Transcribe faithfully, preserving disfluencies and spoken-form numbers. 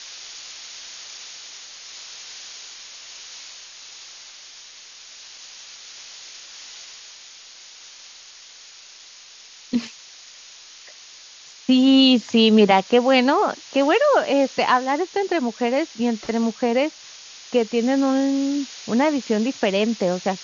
Sí, sí, mira, qué bueno, qué bueno, este, hablar esto entre mujeres y entre mujeres que tienen un, una visión diferente, o sea,